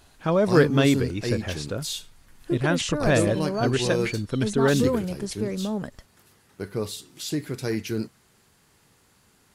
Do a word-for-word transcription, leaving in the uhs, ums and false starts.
However it may be, said Hester, it has prepared a reception for Mister Endigo at this very moment. Because secret agent